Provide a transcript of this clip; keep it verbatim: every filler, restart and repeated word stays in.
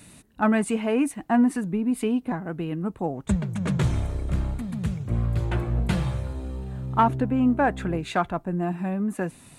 I'm Rosie Hayes, and this is B B C Caribbean Report. After being virtually shut up in their homes as